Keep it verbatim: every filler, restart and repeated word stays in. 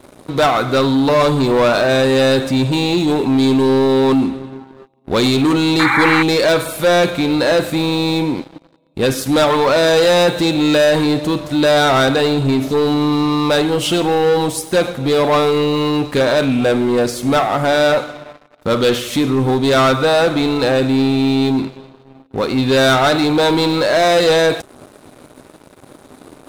بعد الله وآياته يؤمنون ويل لكل أفاك أثيم يسمع آيات الله تتلى عليه ثم يصر مستكبرا كأن لم يسمعها فبشره بعذاب أليم وإذا علم من آيات